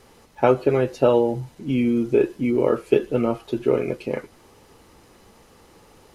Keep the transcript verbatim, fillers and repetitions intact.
How can I tell you that you are fit enough to join the camp?